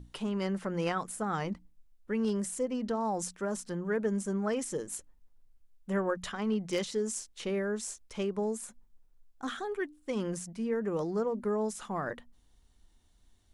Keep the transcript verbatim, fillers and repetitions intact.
came in from the outside, bringing city dolls dressed in ribbons and laces. There were tiny dishes, chairs, tables, a hundred things dear to a little girl's heart.